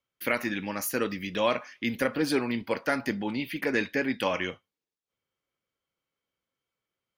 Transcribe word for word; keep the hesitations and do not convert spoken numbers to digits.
I frati del monastero di Vidor intrapresero un'importante bonifica del territorio.